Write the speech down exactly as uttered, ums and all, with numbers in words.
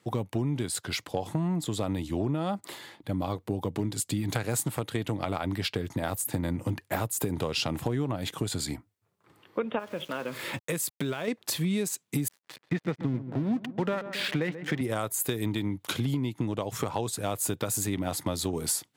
Marburger Bundes gesprochen. Susanne Johner. Der Marburger Bund ist die Interessenvertretung aller angestellten Ärztinnen und Ärzte in Deutschland. Frau Johner, ich grüße Sie. Guten Tag, Herr Schneider. Es bleibt, wie es ist. Ist das nun gut oder schlecht für die Ärzte in den Kliniken oder auch für Hausärzte, dass es eben erstmal so ist?